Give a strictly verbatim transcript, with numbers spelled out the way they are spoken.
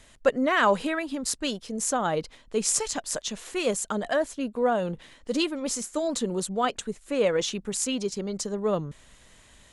But now, hearing him speak inside, they set up such a fierce, unearthly groan that even Missus Thornton was white with fear as she preceded him into the room.